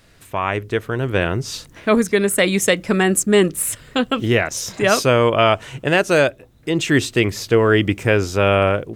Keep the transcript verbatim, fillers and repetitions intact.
five different events. I was going to say, you said commencements. Yes. Yep. So, uh, and that's a interesting story because uh,